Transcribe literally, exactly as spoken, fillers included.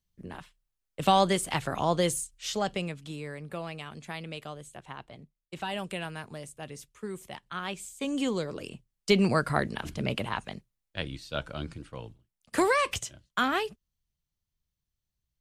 enough. If all this effort, all this schlepping of gear and going out and trying to make all this stuff happen, if I don't get on that list, that is proof that I singularly didn't work hard enough to make it happen. Yeah, you suck uncontrollably. Correct. Yes. I